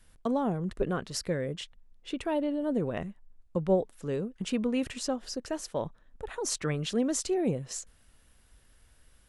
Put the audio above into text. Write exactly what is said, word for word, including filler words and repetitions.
Alarmed but not discouraged, she tried it another way. A bolt flew, and she believed herself successful, but how strangely mysterious!